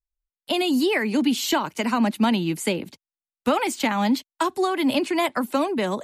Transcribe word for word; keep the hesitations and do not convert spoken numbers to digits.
In a year, you'll be shocked at how much money you've saved. Bonus challenge, upload an internet or phone bill